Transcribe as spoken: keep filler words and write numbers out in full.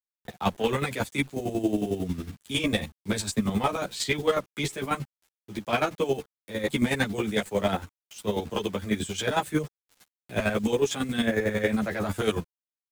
Απόλλωνα και αυτοί που είναι μέσα στην ομάδα σίγουρα πίστευαν ότι παρά το ε, και με ένα γκολ διαφορά στο πρώτο παιχνίδι στο Σεράφιο ε, μπορούσαν ε, να τα καταφέρουν.